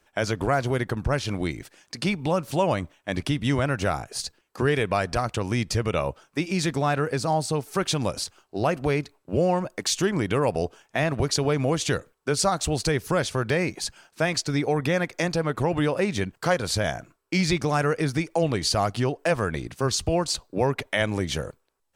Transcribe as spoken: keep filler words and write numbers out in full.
as a graduated compression weave to keep blood flowing and to keep you energized. Created by Doctor Lee Thibodeau, the Easy Glider is also frictionless, lightweight, warm, extremely durable, and wicks away moisture. The socks will stay fresh for days, thanks to the organic antimicrobial agent chitosan. Easy Glider is the only sock you'll ever need for sports, work, and leisure.